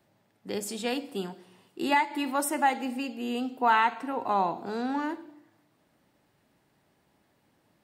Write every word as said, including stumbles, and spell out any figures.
Desse jeitinho. E aqui você vai dividir em quatro, ó, uma,